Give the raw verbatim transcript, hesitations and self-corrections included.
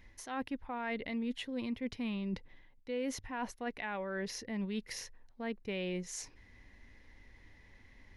occupied and mutually entertained, days passed like hours and weeks like days.